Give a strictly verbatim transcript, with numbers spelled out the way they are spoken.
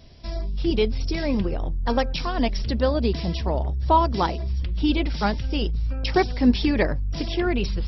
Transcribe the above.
heated steering wheel, electronic stability control, fog lights, heated front seats, trip computer, security system.